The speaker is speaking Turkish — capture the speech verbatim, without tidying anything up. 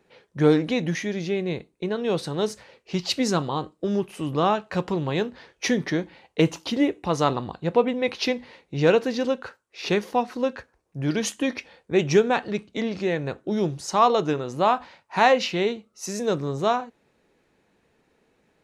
gölge düşüreceğine inanıyorsanız hiçbir zaman umutsuzluğa kapılmayın. Çünkü etkili pazarlama yapabilmek için yaratıcılık, şeffaflık, dürüstlük ve cömertlik ilkelerine uyum sağladığınızda her şey sizin adınıza